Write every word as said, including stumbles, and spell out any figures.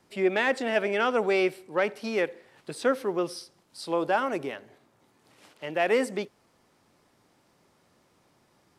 If you imagine having another wave right here, the surfer will s slow down again. And that is because